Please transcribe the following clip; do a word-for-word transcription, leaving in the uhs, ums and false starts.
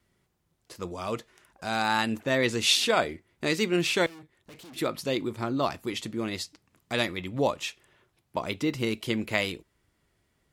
to the world, and there is a show. Now, there's even a show that keeps you up to date with her life, which, to be honest, I don't really watch. But I did hear Kim K